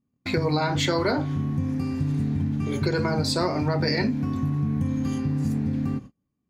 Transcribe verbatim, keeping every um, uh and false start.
Pure lamb shoulder with a good amount of salt and rub it in.